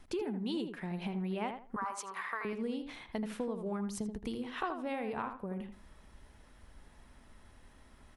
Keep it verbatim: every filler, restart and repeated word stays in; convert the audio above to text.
"Dear me," cried Henriette, rising hurriedly and full of warm sympathy. "How very awkward."